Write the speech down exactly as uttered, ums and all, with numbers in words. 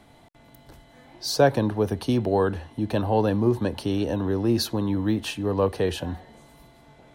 Second, with a keyboard, you can hold a movement key and release when you reach your location.